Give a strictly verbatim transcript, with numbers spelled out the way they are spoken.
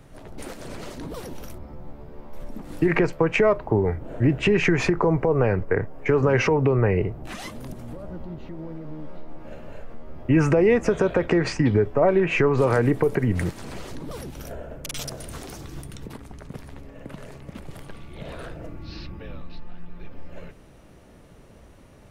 Тільки спочатку відчищу всі компоненти, що знайшов до неї. І здається, це таки всі деталі, що взагалі потрібні.